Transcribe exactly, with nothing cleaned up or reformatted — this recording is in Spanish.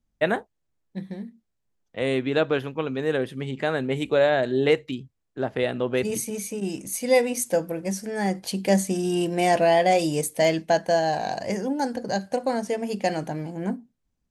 Ujú. Eh, vi la versión colombiana y la versión mexicana. En México era Leti, la fea, no Sí, Betty. sí, sí, sí la he visto porque es una chica así media rara y está el pata, es un acto- actor conocido mexicano también, ¿no?